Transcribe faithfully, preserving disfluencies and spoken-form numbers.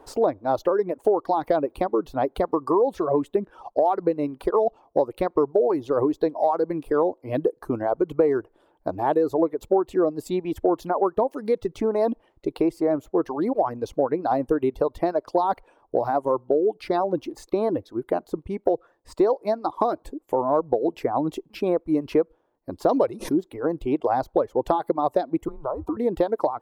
wrestling. Uh, starting at four o'clock out at Kemper tonight, Kemper girls are hosting Audubon and Carroll, while the Kemper boys are hosting Audubon, Carroll, and Coon Rapids Bayard. And that is a look at sports here on the C B Sports Network. Don't forget to tune in to K C I M Sports Rewind this morning, nine thirty till ten o'clock. We'll have our Bowl Challenge standings. We've got some people still in the hunt for our Bowl Challenge championship and somebody who's guaranteed last place. We'll talk about that between nine thirty and ten o'clock.